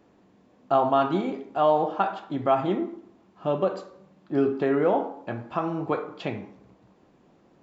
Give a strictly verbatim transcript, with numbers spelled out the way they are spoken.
Almahdi Al Haj Ibrahim Herbert Eleuterio and Pang Guek Cheng